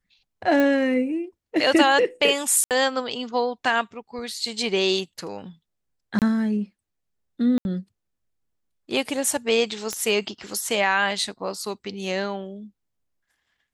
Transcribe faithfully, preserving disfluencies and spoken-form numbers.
Ai. Eu tava pensando em voltar pro curso de direito. Ai. Hum. E eu queria saber de você, o que que você acha, qual a sua opinião.